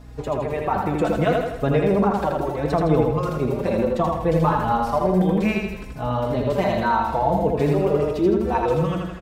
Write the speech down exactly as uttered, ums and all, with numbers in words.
cho cái phiên bản tiêu chuẩn nhất. Và nếu như các bạn cần bộ nhớ trong nhiều hơn thì cũng có thể lựa chọn phiên bản sáu mươi bốn gi ga bai để có thể là có một cái dung lượng lưu trữ là lớn hơn.